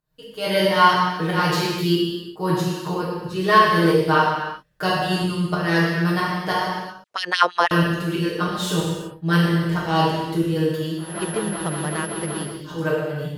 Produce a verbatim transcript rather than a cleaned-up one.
ꯀꯦꯔꯥꯂꯥ ꯔꯥꯖ꯭ꯌꯒꯤ ꯀꯣꯓꯤꯀꯣꯗ ꯖꯤꯂꯥꯗ ꯂꯩꯕ ꯀꯕꯤꯅꯨꯝꯄꯔꯥꯒꯤ ꯃꯅꯥꯛꯇ ꯄꯅꯥꯃꯔꯝ ꯇꯨꯔꯦꯜ ꯑꯃꯁꯨꯡ ꯃꯅꯟꯊꯥꯕꯥꯒꯤ ꯇꯨꯔꯦꯜꯒꯤ ꯏꯇꯤꯟꯐꯝ ꯃꯅꯥꯛꯇꯒꯤ ꯍꯧꯔꯛꯄꯅꯤ꯫